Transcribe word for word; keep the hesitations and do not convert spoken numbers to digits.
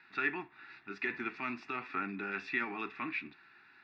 table. Let's get to the fun stuff and uh, see how well it functions.